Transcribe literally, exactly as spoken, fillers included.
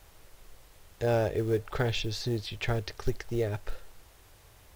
uh, it would crash as soon as you tried to click the app.